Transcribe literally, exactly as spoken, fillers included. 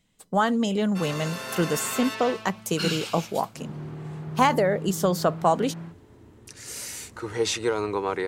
one million women through the simple activity of walking. Heather is also a published. 그 회식이라는 거 말이야.